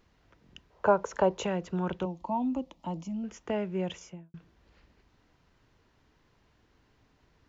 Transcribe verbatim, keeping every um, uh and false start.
как скачать мортал комбат одиннадцатая версия